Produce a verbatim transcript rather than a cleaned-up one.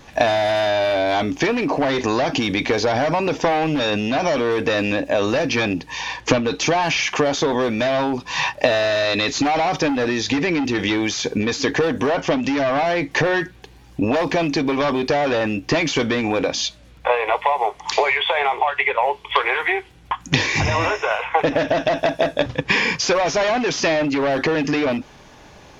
Uh, I'm feeling quite lucky because I have on the phone uh, none other than a legend from the trash crossover metal, uh, and it's not often that he's giving interviews. Mister Kurt Brett from D R I. Kurt, welcome to Boulevard Brutal, and thanks for being with us. Hey, no problem. Well, you're saying I'm hard to get hold for an interview? I never heard that. So, as I understand, you are currently on